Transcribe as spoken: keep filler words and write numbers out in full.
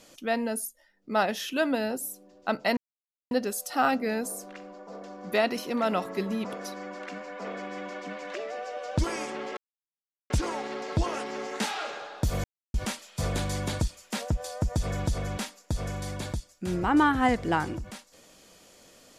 wenn es mal schlimm ist, am Ende des Tages werde ich immer noch geliebt. Mama halblang.